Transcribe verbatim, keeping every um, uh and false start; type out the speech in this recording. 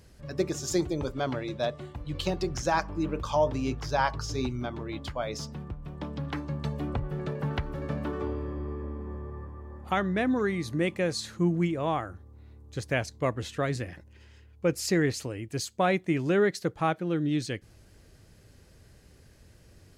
I think it's the same thing with memory, that you can't exactly recall the exact same memory twice. Our memories make us who we are. Just ask Barbra Streisand. But seriously, despite the lyrics to popular music,